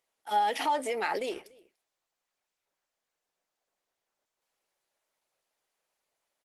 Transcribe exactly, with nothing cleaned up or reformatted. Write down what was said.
呃，超级玛丽。